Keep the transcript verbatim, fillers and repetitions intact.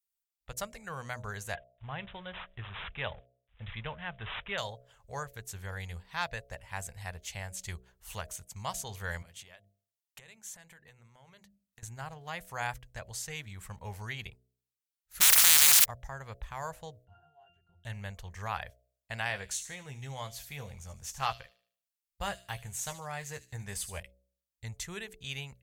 But something to remember is that mindfulness is a skill. And if you don't have the skill, or if it's a very new habit that hasn't had a chance to flex its muscles very much yet, getting centered in the moment is not a life raft that will save you from overeating. Food cravings are part of a powerful biological and mental drive, and I have extremely nuanced feelings on this topic. But I can summarize it in this way. Intuitive eating